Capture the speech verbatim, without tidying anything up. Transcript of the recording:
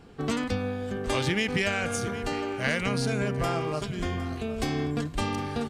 Quasi mi piace e non se ne parla più.